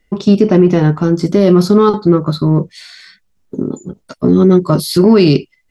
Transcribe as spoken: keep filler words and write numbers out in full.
聞いてたみたいな感じで、まあ、その後なんかそう、なんかすごい、